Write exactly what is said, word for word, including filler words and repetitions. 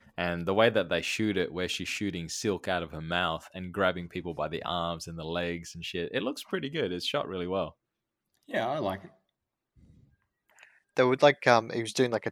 And the way that they shoot it, where she's shooting silk out of her mouth and grabbing people by the arms and the legs and shit, it looks pretty good. It's shot really well. Yeah, I like it. They would like um, he was doing like a